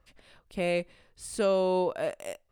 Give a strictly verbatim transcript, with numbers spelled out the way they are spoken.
Okay, so uh,